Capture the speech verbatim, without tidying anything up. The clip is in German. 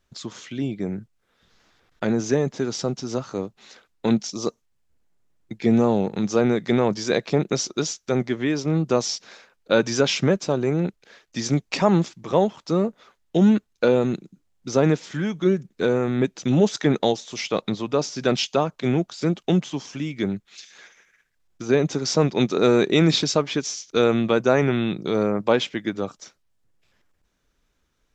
zu fliegen. Eine sehr interessante Sache. Und se- genau, und seine, genau, diese Erkenntnis ist dann gewesen, dass äh, dieser Schmetterling diesen Kampf brauchte, um ähm, seine Flügel äh, mit Muskeln auszustatten, sodass sie dann stark genug sind, um zu fliegen. Sehr interessant. Und äh, Ähnliches habe ich jetzt ähm, bei deinem äh, Beispiel gedacht.